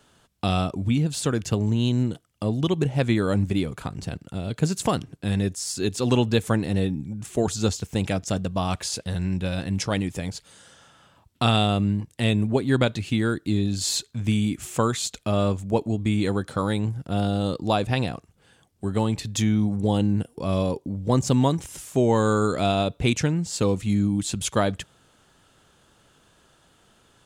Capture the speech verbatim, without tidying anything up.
uh, we have started to lean a little bit heavier on video content because uh, it's fun and it's it's a little different and it forces us to think outside the box and uh, and try new things. Um, and what you're about to hear is the first of what will be a recurring uh, live hangout. We're going to do one uh, once a month for uh, patrons. So if you subscribe to